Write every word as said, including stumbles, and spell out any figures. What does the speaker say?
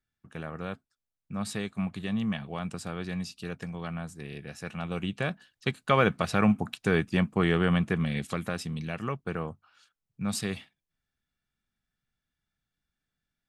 porque la verdad, no sé, como que ya ni me aguanto, ¿sabes? Ya ni siquiera tengo ganas de, de hacer nada ahorita. Sé que acaba de pasar un poquito de tiempo y obviamente me falta asimilarlo, pero no sé.